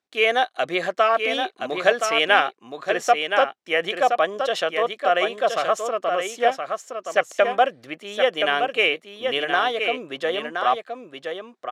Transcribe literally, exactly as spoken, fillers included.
चालुक्येन अभिहतापि मुघल्सेना त्रिसप्तत्यधिकपञ्चशतोत्तरैकसहस्रतमस्य September द्वितीयदिनाङ्के निर्णायकं विजयं